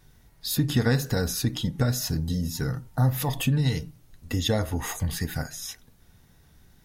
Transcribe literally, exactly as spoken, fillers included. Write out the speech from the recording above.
Ceux qui restent à ceux qui passent disent : infortunés ! déjà vos fronts s'effacent.